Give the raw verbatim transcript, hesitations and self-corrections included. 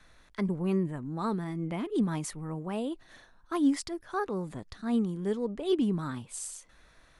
And when the mama and daddy mice were away, I used to cuddle the tiny little baby mice.